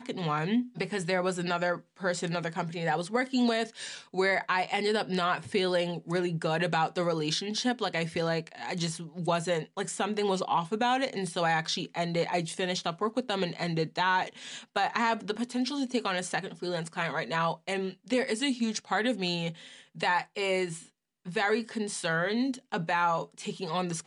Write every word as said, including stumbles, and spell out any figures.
second one because there was another person, another company that I was working with where I ended up not feeling really good about the relationship. Like, I feel like I just wasn't, like, something was off about it. And so I actually ended, I finished up work with them and ended that. But I have the potential to take on a second freelance client right now. And there is a huge part of me that is very concerned about taking on this